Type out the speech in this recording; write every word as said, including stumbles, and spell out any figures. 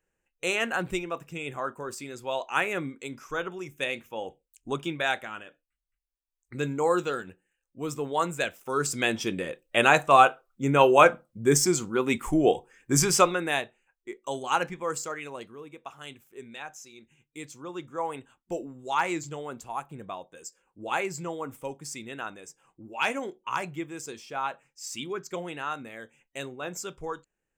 And I'm thinking about the Canadian hardcore scene as well. I am incredibly thankful, looking back on it. The Northern was the ones that first mentioned it. And I thought, you know what? This is really cool. This is something that a lot of people are starting to like really get behind in that scene. It's really growing. But why is no one talking about this? Why is no one focusing in on this? Why don't I give this a shot, see what's going on there, and lend support